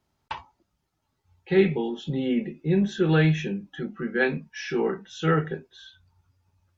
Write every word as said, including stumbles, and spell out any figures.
Cables need insulation to prevent short circuits.